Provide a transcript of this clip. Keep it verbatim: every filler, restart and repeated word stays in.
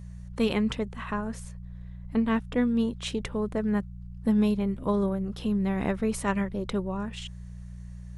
They entered the house, and after meat she told them that the maiden Olwen came there every Saturday to wash.